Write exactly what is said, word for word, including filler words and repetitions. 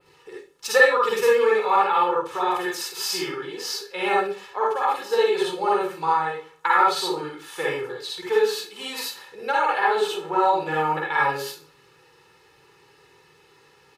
Today we're continuing on our Prophets series, and our prophet today is one of my absolute favorites because he's not as well known as